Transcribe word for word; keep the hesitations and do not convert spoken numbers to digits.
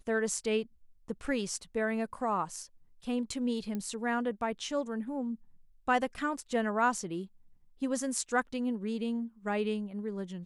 Third estate, the priest, bearing a cross, came to meet him surrounded by children whom, by the Count's generosity, he was instructing in reading, writing, and religion.